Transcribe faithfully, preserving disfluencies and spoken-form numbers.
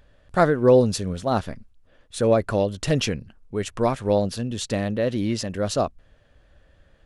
Private Rollinson was laughing, so I called attention, which brought Rollinson to stand at ease and dress up.